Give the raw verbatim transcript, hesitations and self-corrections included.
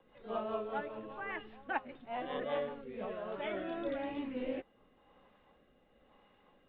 Like last night. And every other reindeer.